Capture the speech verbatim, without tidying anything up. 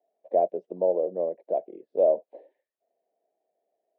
Gap is the Moeller of Northern Kentucky. So